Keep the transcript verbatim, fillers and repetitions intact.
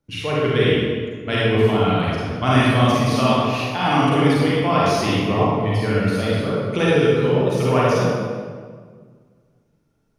Strike a beat. Maybe we'll find out later. My name's Martin Sarge, and I'm joined this week by Steve Grant, who's the owner of Sainsbury, Claire Court is the writer,